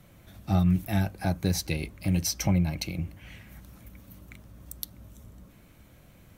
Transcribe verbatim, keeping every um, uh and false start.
um, at, at this date, and it's twenty nineteen.